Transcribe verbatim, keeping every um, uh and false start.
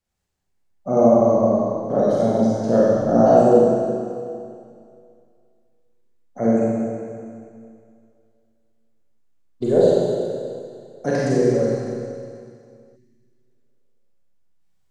اه اه اه فعلا فاهم قصدك فعلا. انا عايز اقول لك. ايوه. بجد؟ اكل ايه طيب؟